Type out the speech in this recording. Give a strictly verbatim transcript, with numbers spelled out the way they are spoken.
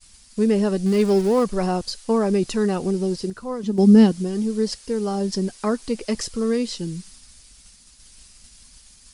We may have a naval war, perhaps, or I may turn out one of those incorrigible madmen who risk their lives in Arctic exploration.